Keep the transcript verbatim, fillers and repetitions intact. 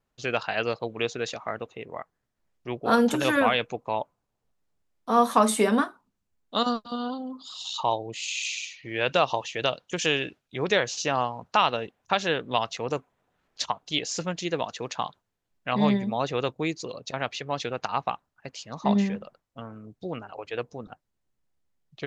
岁的孩子和五六岁的小孩儿都可以玩儿。如果嗯，就它那个房儿也是不高。呃，好学吗？嗯，好学的，好学的，就是有点像大的，它是网球的场地，四分之一的网球场，然后羽嗯毛球的规则加上乒乓球的打法，还挺好学嗯的。嗯，不难，我觉得不难。